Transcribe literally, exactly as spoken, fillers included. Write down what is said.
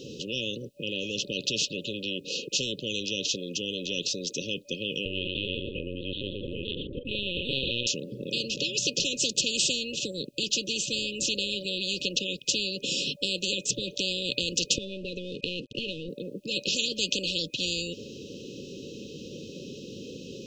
well, and uh, this practitioner can do trigger point injection and joint injections to help the whole area. And there's a consultation for each of these things, you know, where you can talk to uh, the expert there and determine whether it, you know, what, how they can help you.